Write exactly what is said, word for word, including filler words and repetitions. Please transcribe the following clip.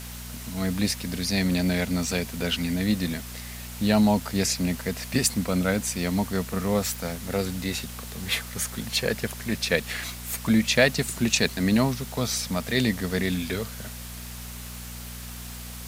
Мои близкие друзья меня, наверное, за это даже ненавидели. Я мог, если мне какая-то песня понравится, я мог ее просто раз в десять потом еще раз включать и включать. Включать и включать. На меня уже косо смотрели и говорили: Леха,